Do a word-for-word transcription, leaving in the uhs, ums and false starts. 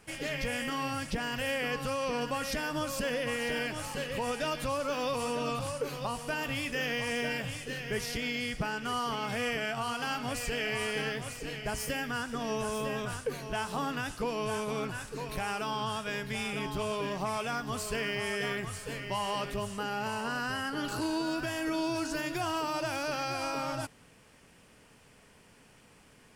که نوکر تو باشم و سه خدا تو رو آفریده بشی پناه عالم و سه دست منو رها نکن خراب بی تو حالم و سه با تو من خوب روزگارم